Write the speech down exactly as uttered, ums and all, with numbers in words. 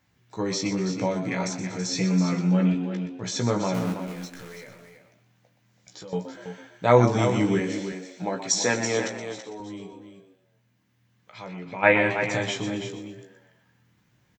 Corey Seager would probably be asking for the same amount of money or similar amount of money as Correa. So that would leave you with Marcus Semien, Javier Baez potentially.